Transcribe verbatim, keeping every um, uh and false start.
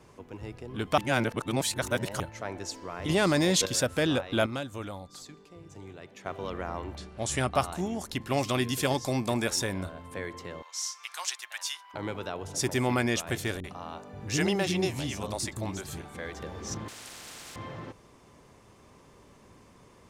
Le parc a un Il y a un manège qui s'appelle la malle volante. On suit un parcours qui plonge dans les différents contes d'Andersen. Et quand j'étais petit, c'était mon manège préféré. Je m'imaginais vivre dans ces contes de fées.